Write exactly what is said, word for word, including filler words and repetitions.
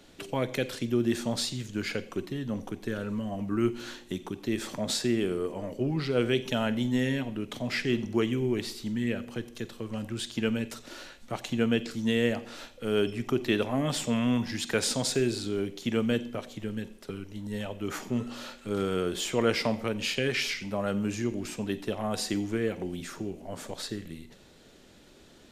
trois à quatre rideaux défensifs de chaque côté, donc côté allemand en bleu et côté français en rouge, avec un linéaire de tranchées et de boyaux estimé à près de quatre-vingt-douze kilomètres par kilomètre linéaire euh, du côté de Reims. On monte jusqu'à cent seize kilomètres par kilomètre linéaire de front euh, sur la Champagne-Sèche, dans la mesure où ce sont des terrains assez ouverts, où il faut renforcer les